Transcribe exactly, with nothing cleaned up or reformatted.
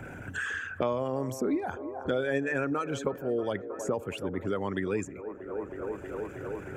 Um, so yeah, uh, and, and I'm not just hopeful like selfishly because I want to be lazy.